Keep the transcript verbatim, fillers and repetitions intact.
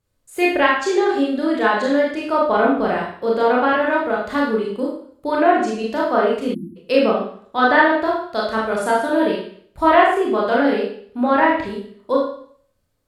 ସେ ପ୍ରାଚୀନ ହିନ୍ଦୁ ରାଜନୈତିକ ପରମ୍ପରା ଓ ଦରବାରର ପ୍ରଥାଗୁଡ଼ିକୁ ପୁନର୍ଜୀବିତ କରିଥିଲେ ଏବଂ ଅଦାଲତ ତଥା ପ୍ରଶାସନରେ ଫରାସୀ ବଦଳରେ ମରାଠୀ ଓ